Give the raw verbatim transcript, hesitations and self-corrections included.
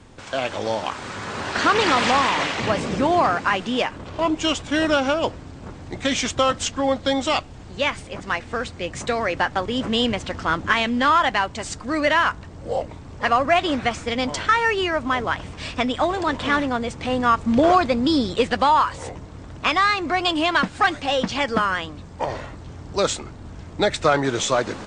Tag along. Coming along was your idea. I'm just here to help, in case you start screwing things up. Yes, it's my first big story, but believe me, Mister Clump, I am not about to screw it up. Whoa. I've already invested an entire year of my life, and the only one counting on this paying off more than me is the boss. And I'm bringing him a front-page headline. Oh, listen, next time you decide to